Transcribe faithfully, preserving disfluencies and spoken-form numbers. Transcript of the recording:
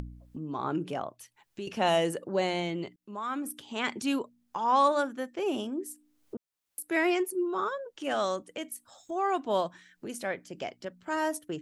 mom guilt, because when moms can't do all of the things, we experience mom guilt. It's horrible. We start to get depressed. We